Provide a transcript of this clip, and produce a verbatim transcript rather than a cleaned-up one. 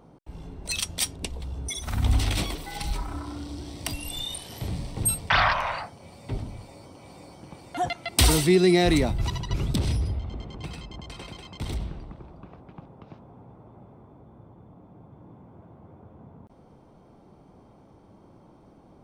Revealing area.